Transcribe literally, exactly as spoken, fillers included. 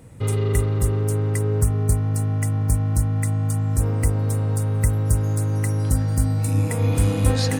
Easy.